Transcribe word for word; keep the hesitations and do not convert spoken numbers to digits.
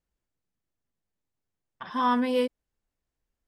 हाँ मैं ये